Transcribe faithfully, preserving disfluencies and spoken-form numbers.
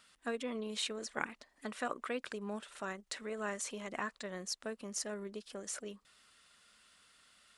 Ojo knew she was right, and felt greatly mortified to realize he had acted and spoken so ridiculously.